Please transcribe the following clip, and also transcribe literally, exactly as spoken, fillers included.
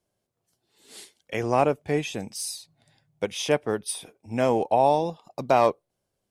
A lot of patience, but shepherds know all about